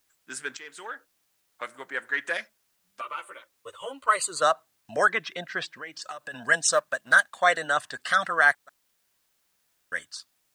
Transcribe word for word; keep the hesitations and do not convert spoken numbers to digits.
This has been James Orr. Hope you have a great day. Bye-bye for now. With home prices up, mortgage interest rates up, and rents up, but not quite enough to counteract rates.